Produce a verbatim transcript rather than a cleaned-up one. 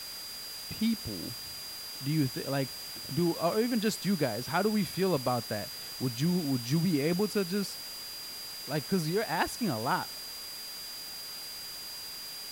people do you think, like, do, or even just you guys, how do we feel about that? Would you, would you be able to just, like, because you're asking a lot.